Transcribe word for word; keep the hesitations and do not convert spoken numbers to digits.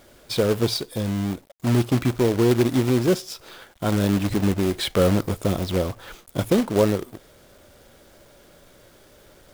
service in making people aware that it even exists, and then you could maybe experiment with that as well. I think one of